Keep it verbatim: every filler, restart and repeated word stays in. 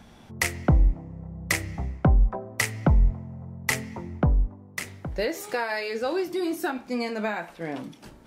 This guy is always doing something in the bathroom.